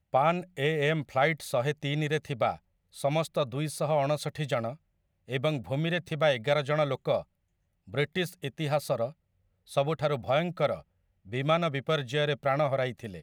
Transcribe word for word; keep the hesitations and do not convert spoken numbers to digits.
ପାନ୍ a.m.. Flight ଶହେ ତିନିରେ ଥିବା ସମସ୍ତ ଦୁଇଶହ ଅଣଷଠି ଜଣ ଏବଂ ଭୂମିରେ ଥିବା ଏଗାର ଜଣ ଲୋକ ବ୍ରିଟିଶ୍ ଇତିହାସର ସବୁଠାରୁ ଭୟଙ୍କର ବିମାନ ବିପର୍ଯ୍ୟୟରେ ପ୍ରାଣ ହରାଇଥିଲେ ।